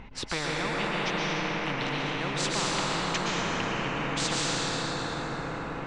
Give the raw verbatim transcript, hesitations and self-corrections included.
Spare no energy and leave no spot between you and your server.